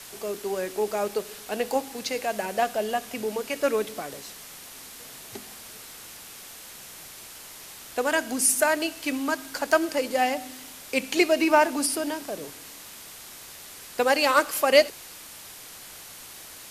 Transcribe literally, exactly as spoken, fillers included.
આવતું હોય, કોક આવતો અને કોક પૂછે કે આ દાદા કલાકથી બૂમો કે તો રોજ પાડે છે. તમારા ગુસ્સાની કિંમત ખતમ થઈ જાય એટલી બધી વાર ગુસ્સો ના કરો. તમારી આંખ ફરે